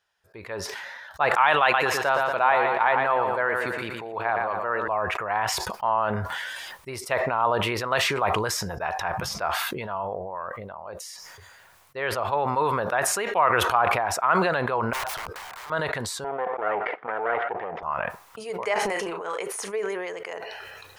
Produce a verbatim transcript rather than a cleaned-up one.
because like I like, like this stuff, stuff, but I, I know very few people who have a very large grasp on these technologies, unless you like listen to that type of stuff, you know, or, you know, it's, there's a whole movement. That Sleepwalkers podcast, I'm going to go nuts. I'm going to consume it like my life depends on it. You definitely will. It's really, really good.